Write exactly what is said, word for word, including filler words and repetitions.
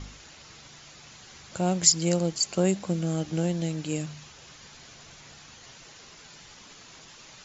как сделать стойку на одной ноге